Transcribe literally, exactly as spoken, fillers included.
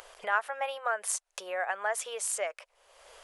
Not for many months, dear, unless he is sick.